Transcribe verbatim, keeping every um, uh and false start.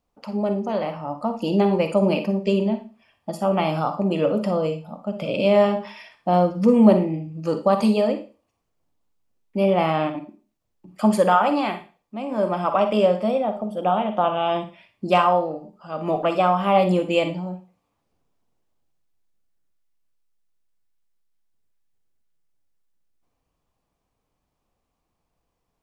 thông minh với lại họ có kỹ năng về công nghệ thông tin á, và sau này họ không bị lỗi thời, họ có thể uh, vươn mình vượt qua thế giới. Nên là không sợ đói nha. Mấy người mà học i tê là thấy là không sợ đói, là toàn là giàu, một là giàu, hai là nhiều tiền thôi.